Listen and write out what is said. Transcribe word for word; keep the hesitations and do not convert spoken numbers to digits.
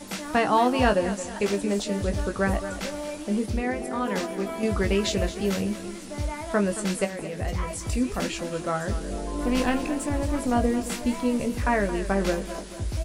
By all the others, it was mentioned with regret, and his merits honored with due gradation of feeling, from the sincerity of Edmund's too partial regard, to the unconcern of his mother's speaking entirely by rote.